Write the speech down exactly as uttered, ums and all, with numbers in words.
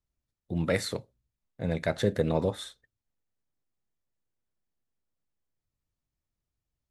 Un beso en el cachete, no dos.